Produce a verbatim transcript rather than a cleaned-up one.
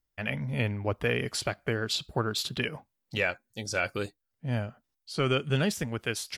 in what they expect their supporters to do. Yeah, exactly. Yeah. So the, the nice thing with this